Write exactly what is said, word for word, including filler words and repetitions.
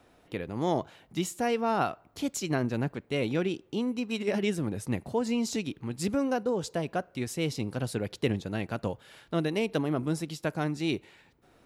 けれども、実際はケチなんじゃなくて、よりインディビデュアリズムですね、個人主義、もう自分がどうしたいかっていう精神からそれは来てるんじゃないかと。なのでネイトも今分析した感じ、